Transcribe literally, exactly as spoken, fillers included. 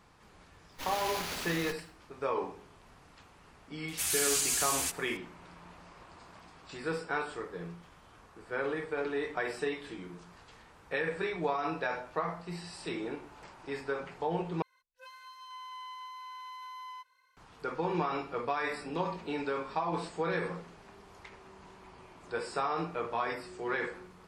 How sayest thou, ye shall become free? Jesus answered them, Verily, verily, I say to you, every one that practices sin is the bondman. The bondman abides not in the house forever. The Son abides forever.